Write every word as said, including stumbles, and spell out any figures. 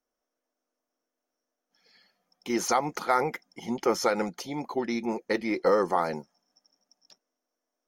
Gesamtrang hinter seinem Teamkollegen Eddie Irvine.